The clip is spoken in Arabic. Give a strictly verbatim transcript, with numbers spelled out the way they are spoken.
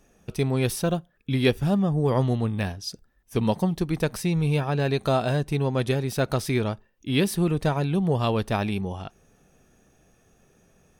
ميسرة ليفهمه عموم الناس، ثم قمت بتقسيمه على لقاءات ومجالس قصيرة يسهل تعلمها وتعليمها.